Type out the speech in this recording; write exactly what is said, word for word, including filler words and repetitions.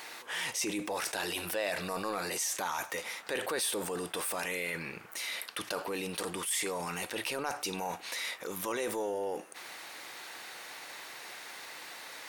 si riporta all'inverno, non all'estate. Per questo ho voluto fare tutta quell'introduzione, perché un attimo volevo